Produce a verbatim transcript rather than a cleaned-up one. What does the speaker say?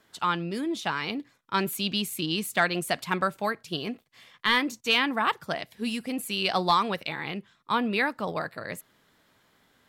on Moonshine on C B C starting September fourteenth, and Dan Radcliffe, who you can see along with Aaron on Miracle Workers.